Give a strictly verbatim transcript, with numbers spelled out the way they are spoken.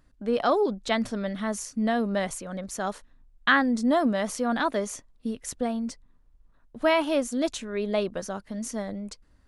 The old gentleman has no mercy on himself, and no mercy on others, he explained, where his literary labours are concerned.